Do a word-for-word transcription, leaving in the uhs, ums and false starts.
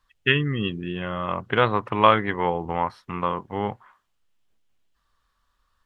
Şey miydi ya? Biraz hatırlar gibi oldum aslında. Bu